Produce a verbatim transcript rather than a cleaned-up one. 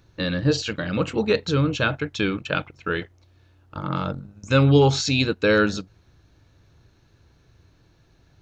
in a histogram, which we'll get to in chapter two, chapter three, uh, then we'll see that there's